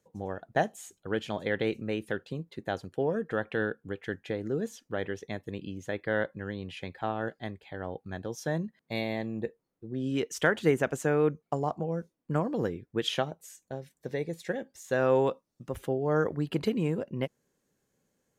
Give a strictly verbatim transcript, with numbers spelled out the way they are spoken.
more bets. Original air date May thirteenth, two thousand four. Director Richard J. Lewis. Writers Anthony E. Zuiker, Noreen Shankar, and Carol Mendelsohn. And we start today's episode a lot more normally with shots of the Vegas Strip. So before we continue, Nick.